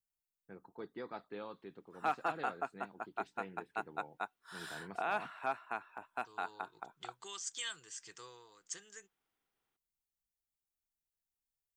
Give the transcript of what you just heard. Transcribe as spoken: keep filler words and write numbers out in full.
なんかここ行ってよかったよっていうところがもしあればですね、お聞きしたいんですけども、何かありますか？と旅行好きなんですけど、全然